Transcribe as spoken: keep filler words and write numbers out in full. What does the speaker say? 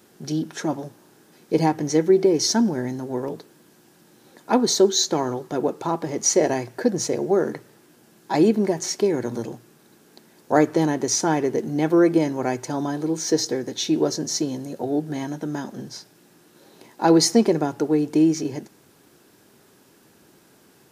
Deep trouble. It happens every day somewhere in the world. I was so startled by what Papa had said I couldn't say a word. I even got scared a little. Right then I decided that never again would I tell my little sister that she wasn't seeing the old man of the mountains. I was thinking about the way Daisy had